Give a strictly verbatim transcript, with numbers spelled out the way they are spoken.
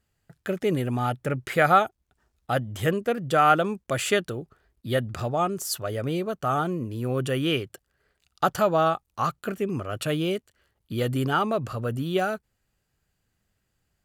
कृतिनिर्मातृभ्यः अध्यन्तर्जालं पश्यतु यत् भवान् स्वयमेव तान् नियोजयेत्, अथ वा आकृतिं रचयेत्, यदि नाम भवदीया